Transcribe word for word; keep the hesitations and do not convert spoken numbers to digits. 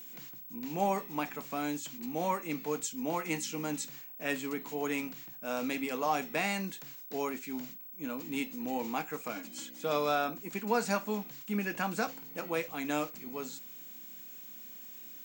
more microphones, more inputs, more instruments as you're recording uh, maybe a live band, or if you you know need more microphones. So um, if it was helpful, give me the thumbs up. That way I know it was